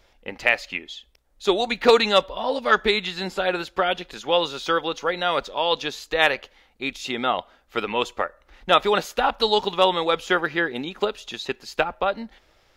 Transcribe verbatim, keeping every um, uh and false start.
and task queues. So we'll be coding up all of our pages inside of this project as well as the servlets. Right now it's all just static H T M L for the most part. Now if you want to stop the local development web server here in Eclipse, just hit the stop button.